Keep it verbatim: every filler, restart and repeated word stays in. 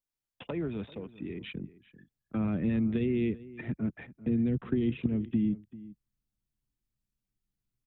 Players Association, uh, and they, uh, in their creation of the